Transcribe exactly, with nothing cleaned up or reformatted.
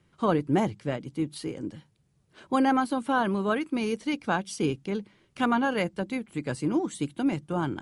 har ett märkvärdigt utseende. Och när man som farmor varit med i tre kvarts sekel kan man ha rätt att uttrycka sin åsikt om ett och annat.